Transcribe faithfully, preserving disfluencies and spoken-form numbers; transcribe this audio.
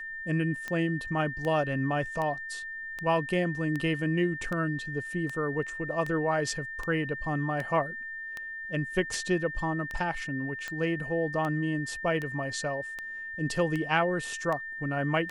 and inflamed my blood and my thoughts, while gambling gave a new turn to the fever which would otherwise have preyed upon my heart, and fixed it upon a passion which laid hold on me in spite of myself, until the hour struck when I might